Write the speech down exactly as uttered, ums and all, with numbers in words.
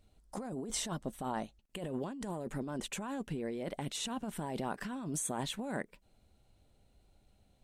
grow with Shopify. Get a one dollar per month trial period at shopify.com slash work.